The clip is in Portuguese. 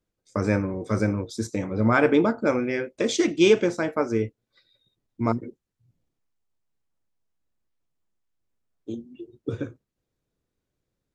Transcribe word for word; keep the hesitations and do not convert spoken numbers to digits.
fazendo, fazendo sistemas. É uma área bem bacana, né? Eu até cheguei a pensar em fazer, mas